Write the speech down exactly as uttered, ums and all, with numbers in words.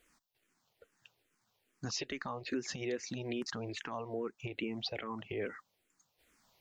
The city council seriously needs to install more A T Ms around here.